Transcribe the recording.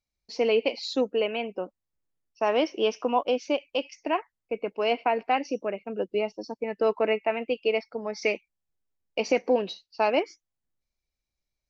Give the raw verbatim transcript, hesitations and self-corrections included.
se le dice suplemento, ¿sabes? Y es como ese extra que te puede faltar si, por ejemplo, tú ya estás haciendo todo correctamente y quieres como ese, ese punch, ¿sabes?